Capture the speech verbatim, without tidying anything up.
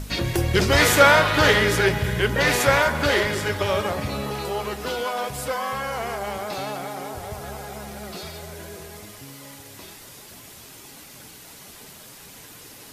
It may sound crazy, it may sound crazy, but I'm gonna go outside.